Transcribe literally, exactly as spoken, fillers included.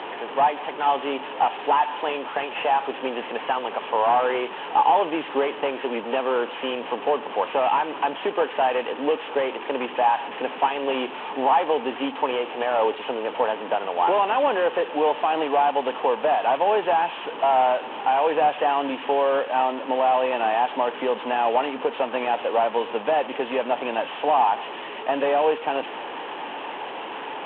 The Ride technology, a flat plane crankshaft, which means it's going to sound like a Ferrari. Uh, all of these great things that we've never seen from Ford before. So I'm, I'm super excited. It looks great. It's going to be fast. It's going to finally rival the Z twenty-eight Camaro, which is something that Ford hasn't done in a while. Well, and I wonder if it will finally rival the Corvette. I've always asked, uh, I always asked Alan before, Alan Mulally, and I asked Mark Fields now, why don't you put something out that rivals the Vette, because you have nothing in that slot. And they always kind of